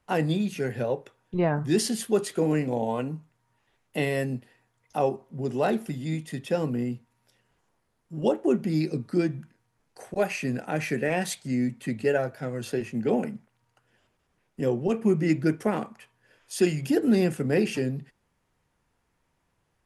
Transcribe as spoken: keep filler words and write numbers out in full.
I need your help. Yeah. This is what's going on, and I would like for you to tell me what would be a good question I should ask you to get our conversation going. You know, what would be a good prompt? So you give them the information,